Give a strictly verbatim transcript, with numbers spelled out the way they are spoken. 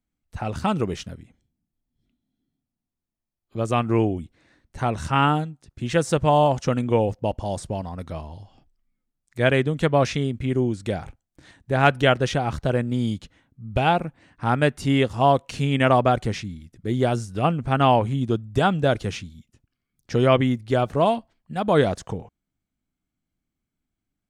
تلخند رو بشنویم. و زان روی تلخند پیش از سپاه چون این گفت با پاسبانان گاه. گر ایدون که باشیم پیروزگر، دهد گردش اختر نیک بر. همه تیغ ها کینه را برکشید، به یزدان پناهید و دم در کشید. چو یابید گو را نباید کشت،